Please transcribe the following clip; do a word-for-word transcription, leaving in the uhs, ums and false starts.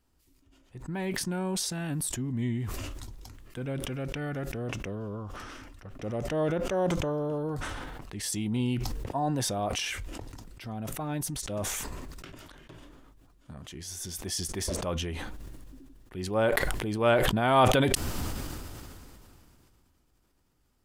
It makes no sense to me. They see me on this arch, trying to find some stuff. Oh Jesus, this is this is this is dodgy. Please work, please work. No, I've done it.